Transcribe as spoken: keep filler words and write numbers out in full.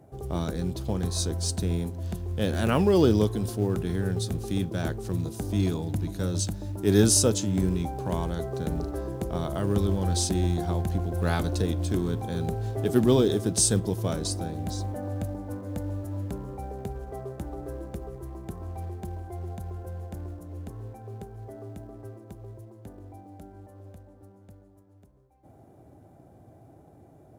uh, in twenty sixteen. And, and I'm really looking forward to hearing some feedback from the field, because it is such a unique product, and uh, I really want to see how people gravitate to it, and if it really, if it simplifies things.